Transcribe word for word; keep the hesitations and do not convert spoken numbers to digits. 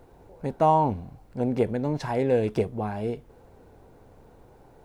ไม่ต้องเงินเก็บไม่ต้องใช้เลยเก็บไว้